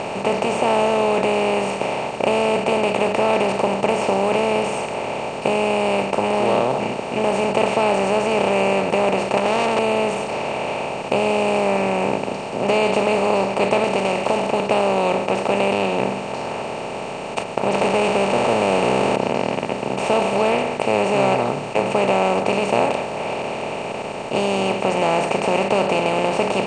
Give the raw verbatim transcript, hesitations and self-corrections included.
sintetizadores, eh, tiene creo que varios compresores, eh, como wow. unas interfaces así de, de varios canales. Eh, de hecho me dijo que también tenía el computador pues con el, ¿cómo es que se dice eso? Con el software que se va, uh-huh. fuera a utilizar. Y pues nada, es que sobre todo tiene unos equipos